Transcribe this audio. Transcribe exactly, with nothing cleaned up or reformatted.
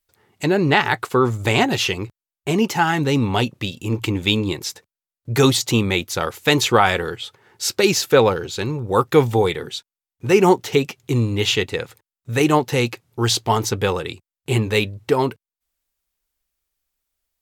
and a knack for vanishing anytime they might be inconvenienced. Ghost teammates are fence riders, space fillers, and work avoiders. They don't take initiative, they don't take responsibility, and they don't